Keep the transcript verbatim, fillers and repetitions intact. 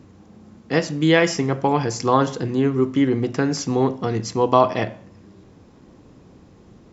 S B I Singapore has launched a new rupee remittance mode on its mobile app